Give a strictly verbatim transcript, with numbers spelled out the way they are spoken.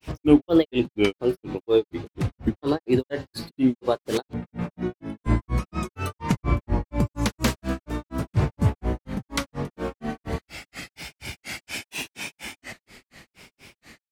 குழந்தைகளுக்கு ஃபங்க்ஷன் ரொம்பவே பிடிக்கும். நம்ம இதோட டிவி பார்த்துலாம்.